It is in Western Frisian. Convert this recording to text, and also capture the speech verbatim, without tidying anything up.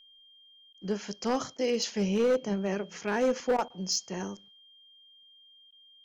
De fertochte is ferheard en wer op frije fuotten steld.